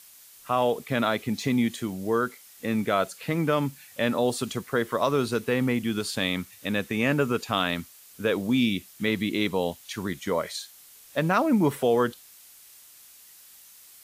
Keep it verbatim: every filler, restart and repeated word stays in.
How can I continue to work in God's kingdom, and also to pray for others that they may do the same, and at the end of the time, that we may be able to rejoice. And now we move forward